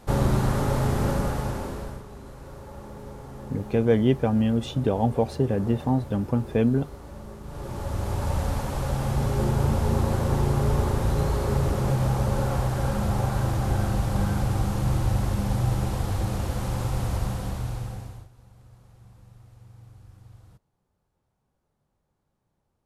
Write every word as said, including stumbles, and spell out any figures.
Le cavalier permet aussi de renforcer la défense d'un point faible.